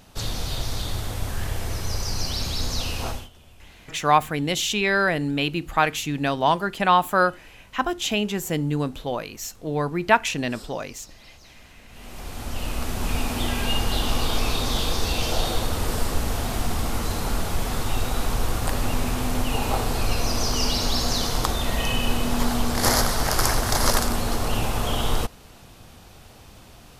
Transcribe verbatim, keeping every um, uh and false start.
You're offering this year and maybe products you no longer can offer. How about changes in new employees or reduction in employees?